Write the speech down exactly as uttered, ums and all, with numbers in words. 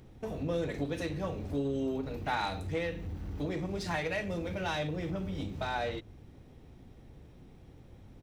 ของมึงเนี่ยกูก็จะเป็นเพื่อนของกูต่างๆเพศกูมีเพื่อนผู้ชายก็ได้มึงไม่เป็นไรมึงมีเพื่อนผู้หญิงไป